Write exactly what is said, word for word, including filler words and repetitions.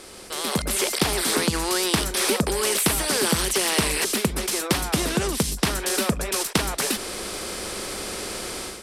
Every week with Solardo.